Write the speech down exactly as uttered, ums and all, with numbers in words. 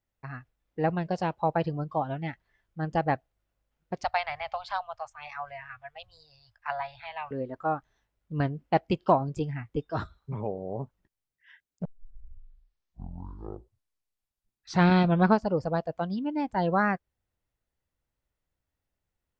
นะคะแล้วมันก็จะพอไปถึงบนเกาะแล้วเนี่ยมันจะแบบมันจะไปไหนเนี่ยต้องเช่ามอเตอร์ไซค์เอาเลยอะค่ะมันไม่มีอะไรให้เราเลยแล้วก็เหมือนแบบติดเกาะจริงๆค่ะติดเกาะ โอ้โหใช่มันไม่ค่อยสะดวกสบายแต่ตอนนี้ไม่แน่ใจว่า